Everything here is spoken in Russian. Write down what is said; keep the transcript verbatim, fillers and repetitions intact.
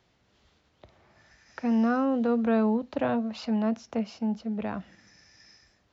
канал доброе утро восемнадцатое сентября